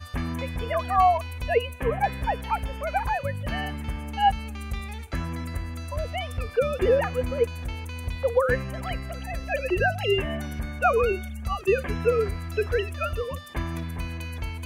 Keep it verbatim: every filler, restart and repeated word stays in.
You know how I used to I talked before about how I worked in a uh, oh, thank you, Cody. That was like the worst, and like sometimes I would do that. That was on the episode, The Crazy Puzzle.